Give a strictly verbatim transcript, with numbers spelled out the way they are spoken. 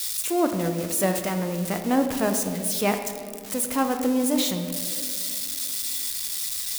Extraordinary, observed Emily, that no person has yet discovered the musician.